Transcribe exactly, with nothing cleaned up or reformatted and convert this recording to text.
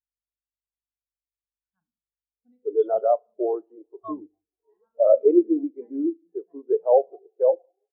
But they're not out foraging for food. Uh, anything we can do to improve the health of the kelp